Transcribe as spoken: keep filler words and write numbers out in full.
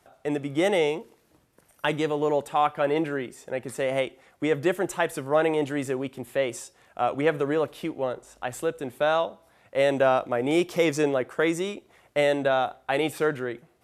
In the beginning, I give a little talk on injuries, and I could say, hey, we have different types of running injuries that we can face. Uh, we have the real acute ones. I slipped and fell, and uh, my knee caves in like crazy, and uh, I need surgery.